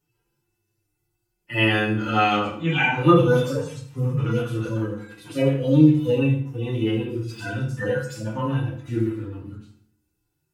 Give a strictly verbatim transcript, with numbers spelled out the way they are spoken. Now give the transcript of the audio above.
And, uh, yeah, I love that. So only playing, playing the game with ten players, and I want to have two different numbers.